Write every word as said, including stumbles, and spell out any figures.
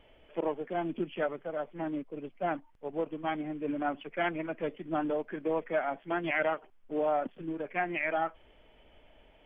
فڕۆکەکانی تورکیا بەسەر ئاسمانی کوردستان و بردومانی هەندێک لە ناوچەکان ئێمە تاکیدمان لەوە کردەوە کە ئاسمانی عێراق و سنوورەکانی عێراق